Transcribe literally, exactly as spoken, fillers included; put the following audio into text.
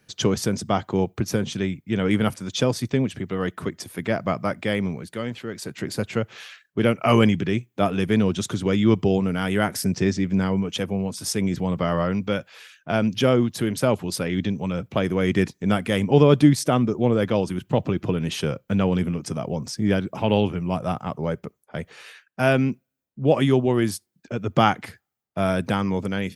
choice centre-back, or potentially, you know, even after the Chelsea thing, which people are very quick to forget about that game and what he's going through, et cetera, et cetera. We don't owe anybody that living, or just because where you were born and how your accent is, even how much everyone wants to sing he's one of our own. But um, Joe, to himself, will say he didn't want to play the way he did in that game. Although I do stand that one of their goals, he was properly pulling his shirt and no one even looked at that once. He had hold hold of him like that out the way. But hey, um, what are your worries at the back, uh, Dan, more than anything?